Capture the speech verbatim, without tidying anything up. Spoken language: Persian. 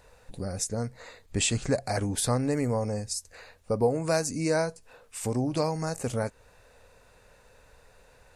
و اصلا به شکل عروسان نمیمانست و با اون وضعیت فرود آمد رد